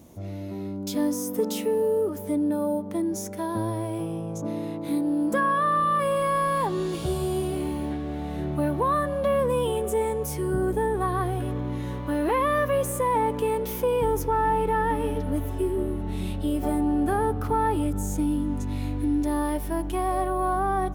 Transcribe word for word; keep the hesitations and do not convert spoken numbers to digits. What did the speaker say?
Just the truth in open skies, and I am here, where wonder leans into the light, where every second feels wide-eyed with you. Even the quiet sings, and I forget what